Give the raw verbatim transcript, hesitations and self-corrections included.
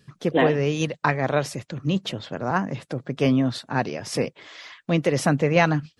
que claro. puede ir a agarrarse estos nichos, ¿verdad? Estos pequeños áreas, sí. Muy interesante, Diana.